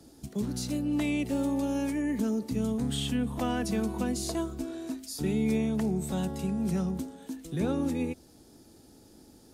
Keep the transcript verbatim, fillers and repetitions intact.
不见你的温柔，丢失花间欢笑，岁月无法停留，流云。